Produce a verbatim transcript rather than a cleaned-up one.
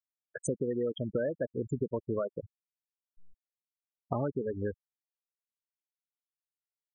chcete vedieť, o čom to je, tak určite počúvajte. Ahojte, večer.